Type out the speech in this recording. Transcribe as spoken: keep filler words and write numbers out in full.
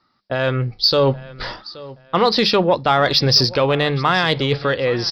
Um, so, I'm not too sure what direction this is going in. My idea for it is,